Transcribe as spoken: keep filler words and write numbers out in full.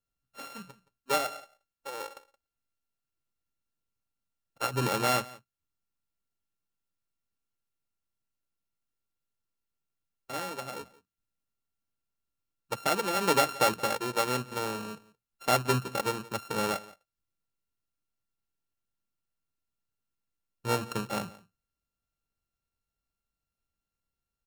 بعد الأمان اه ده حقيقي. بس عادي الأمان ده بيحصل تقريبا، انه ساعات بنت تقابلني في نفس الوقت. ممكن اه